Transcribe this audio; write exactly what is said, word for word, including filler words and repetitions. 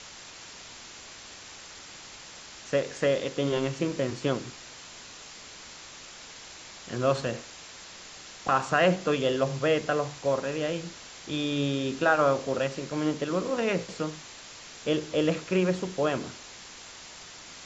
Se, se tenían esa intención. Entonces, pasa esto y él los veta, los corre de ahí. Y claro, ocurre cinco minutos. Luego de eso, él, él escribe su poema.